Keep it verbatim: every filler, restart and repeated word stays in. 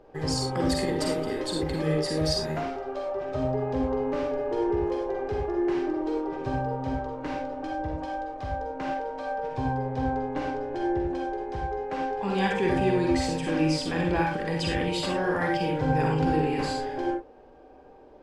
I just couldn't take it, so we committed suicide. Only after a few weeks since release, Men in Black would enter any store or arcade room with their own videos.